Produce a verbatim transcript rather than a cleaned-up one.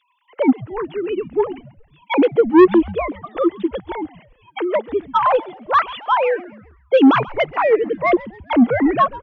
Forger made a wound, and if the wound is get close to the fence, and let his eyes flash fire, they might get tired of the fence and burn it up.